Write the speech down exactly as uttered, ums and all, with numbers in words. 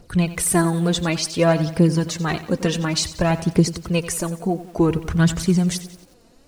conexão, umas mais teóricas, outras mais, outras mais práticas de conexão com o corpo. Nós precisamos